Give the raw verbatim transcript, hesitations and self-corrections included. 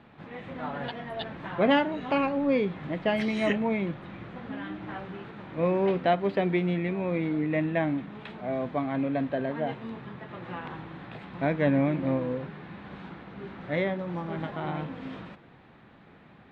Wala rin tao eh. Na-chimingan mo eh. Oo, tapos ang binili mo eh, ilan lang. Uh, pang ano lang talaga. Ah, ganun, oo. Ayan ang mga naka...